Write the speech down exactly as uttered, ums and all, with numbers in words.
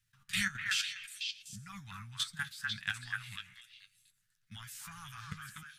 perish. No one will snatch them out of my hand. My Father, who is